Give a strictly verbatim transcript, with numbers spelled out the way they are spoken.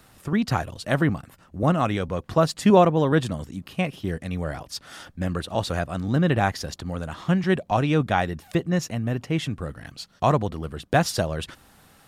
Three titles every month, one audiobook, plus two Audible originals that you can't hear anywhere else. Members also have unlimited access to more than one hundred audio-guided fitness and meditation programs. Audible delivers bestsellers